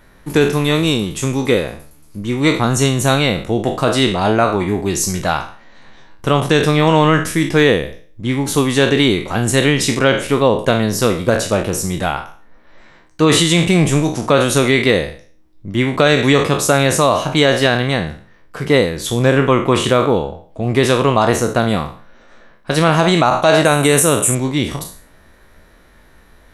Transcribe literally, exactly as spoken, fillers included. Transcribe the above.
대통령이 중국에 미국의 관세 인상에 보복하지 말라고 요구했습니다. 트럼프 대통령은 오늘 트위터에 미국 소비자들이 관세를 지불할 필요가 없다면서 이같이 밝혔습니다. 또 시진핑 중국 국가주석에게 미국과의 무역협상에서 합의하지 않으면 크게 손해를 볼 것이라고 공개적으로 말했었다며, 하지만 합의 막바지 단계에서 중국이 협